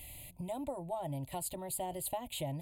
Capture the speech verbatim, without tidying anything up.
Number one in customer satisfaction,